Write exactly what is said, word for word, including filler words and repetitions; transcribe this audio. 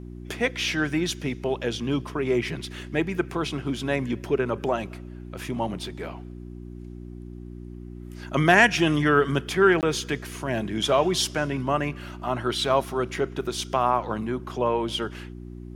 Picture these people as new creations. Maybe the person whose name you put in a blank a few moments ago. Imagine your materialistic friend who's always spending money on herself for a trip to the spa or new clothes or